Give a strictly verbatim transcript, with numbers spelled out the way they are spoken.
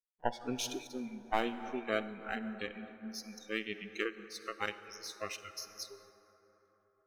Auf Anstiftung hin Bayou werden in einem der Änderungsanträge die Geltungsbereich dieses Vorschlags entzogen.